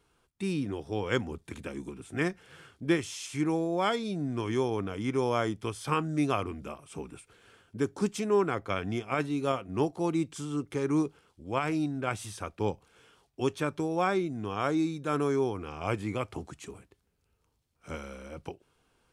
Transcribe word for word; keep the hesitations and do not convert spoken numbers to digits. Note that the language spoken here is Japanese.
T の方へ持ってきたいうことですね。で白ワインのような色合いと酸味があるんだそうです。で口の中に味が残り続けるワインらしさとお茶とワインの間のような味が特徴やで。へえ、やっぱ